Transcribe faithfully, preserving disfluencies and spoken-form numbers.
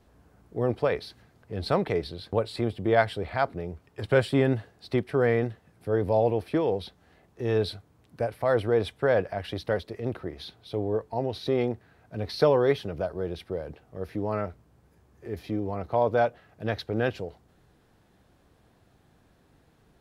were in place. In some cases, what seems to be actually happening, especially in steep terrain, very volatile fuels, is that fire's rate of spread actually starts to increase. So we're almost seeing an acceleration of that rate of spread, or if you want to, if you want to call it that, an exponential